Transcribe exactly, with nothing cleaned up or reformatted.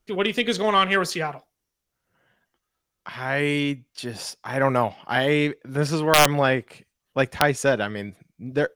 What do you think is going on here with Seattle? I just, I don't know. I, this is where I'm like, like Ty said, I mean, they're,